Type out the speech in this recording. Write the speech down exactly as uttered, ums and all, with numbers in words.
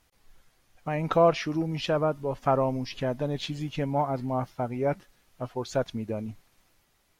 و این کار شروع می‌شود با فراموش کردن چیزی که ما از موفقیت و فرصت می‌دانیم.